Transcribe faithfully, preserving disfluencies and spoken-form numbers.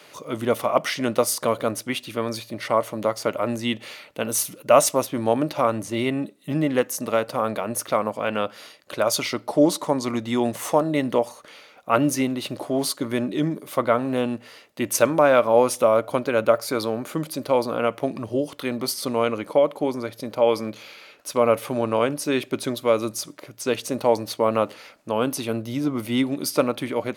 wieder verabschieden und das ist auch ganz wichtig, wenn man sich den Chart vom DAX halt ansieht, dann ist das, was wir momentan sehen, in den letzten drei Tagen ganz klar noch eine klassische Kurskonsolidierung von den doch ansehnlichen Kursgewinnen im vergangenen Dezember heraus. Da konnte der DAX ja so um fünfzehntausendeinhundert Punkten hochdrehen bis zu neuen Rekordkursen, sechzehntausendzweihundertfünfundneunzig bzw. sechzehntausendzweihundertneunzig und diese Bewegung ist dann natürlich auch jetzt